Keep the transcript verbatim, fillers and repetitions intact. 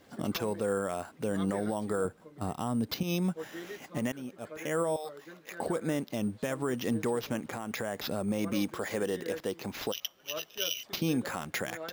until they're uh, they're no longer uh, on the team, and any apparel, equipment, and beverage endorsement contracts uh, may be prohibited if they conflict with team contract.